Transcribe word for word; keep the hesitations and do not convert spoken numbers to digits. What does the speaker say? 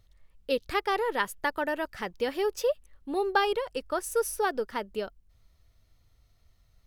ଏଠାକାର ରାସ୍ତାକଡ଼ର ଖାଦ୍ୟ ହେଉଛି ମୁମ୍ବାଇର ଏକ ସୁସ୍ୱାଦୁ ଖାଦ୍ୟ।